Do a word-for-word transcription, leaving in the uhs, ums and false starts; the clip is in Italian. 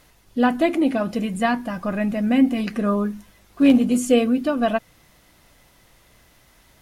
La tecnica utilizzata correntemente è il crawl, quindi di seguito verrà